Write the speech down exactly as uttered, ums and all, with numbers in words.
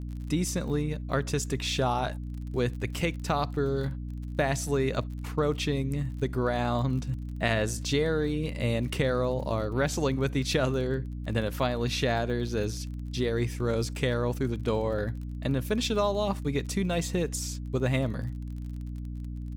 decently artistic shot with the cake topper fastly approaching the ground as Jerry and Carol are wrestling with each other, and then it finally shatters as Jerry throws Carol through the door. And to finish it all off, we get two nice hits with a hammer.